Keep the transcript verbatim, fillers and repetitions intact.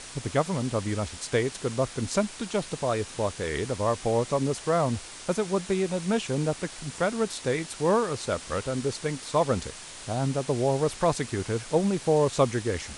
But the government of the United States could not consent to justify its blockade of our ports on this ground, as it would be an admission that the Confederate States were a separate and distinct sovereignty, and that the war was prosecuted only for subjugation.